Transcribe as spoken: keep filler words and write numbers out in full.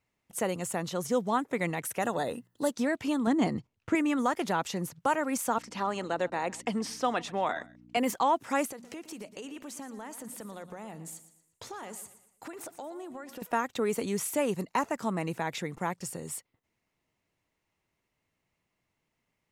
Jet-setting essentials you'll want for your next getaway, like European linen, premium luggage options, buttery soft Italian leather bags, and so much more. And is all priced at fifty to eighty percent less than similar brands. Plus, Quince only works with factories that use safe and ethical manufacturing practices.